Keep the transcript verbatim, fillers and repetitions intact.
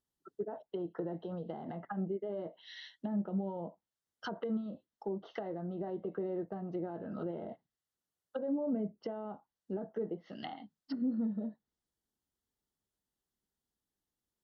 ずらしていくだけみたいな感じで、なんかもう勝手にこう機械が磨いてくれる感じがあるので、それもめっちゃ楽ですね。